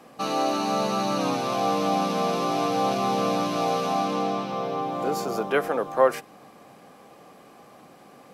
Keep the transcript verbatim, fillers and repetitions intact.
This is a different approach.